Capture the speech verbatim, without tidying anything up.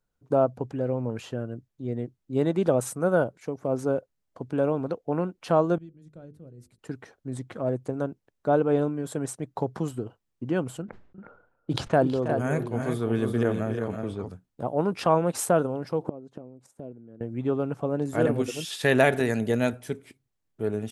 Daha popüler olmamış yani. Yeni yeni değil aslında da çok fazla popüler olmadı. Onun çaldığı bir müzik aleti var. Eski Türk müzik aletlerinden galiba yanılmıyorsam ismi kopuzdu. Biliyor musun? İki telli İki telli oluyor. Ha, oluyor. Kopuz'u bili biliyorum ben Kopuz'u da. Ya onu çalmak isterdim. Onu çok fazla çalmak isterdim yani. Videolarını falan Hani izliyorum bu adamın. şeyler de yani genel Türk böyle